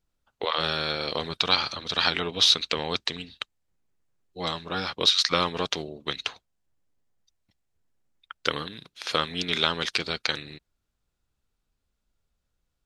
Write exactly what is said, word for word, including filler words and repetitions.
وقامت راح قامت راح قايله له بص انت موتت مين. وقام رايح باصص لها مراته وبنته. تمام. فمين اللي عمل كده؟ كان